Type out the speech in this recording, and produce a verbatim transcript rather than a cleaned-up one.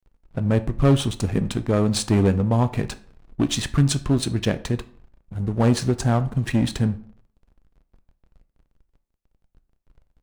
and made proposals to him to go and steal in the market, which his principals rejected, and the ways of the town confused him.